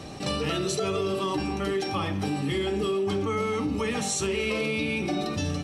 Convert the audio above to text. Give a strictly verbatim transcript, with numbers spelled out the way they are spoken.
And the smell of Uncle Perry's pipe and hearing the whippoorwill sing.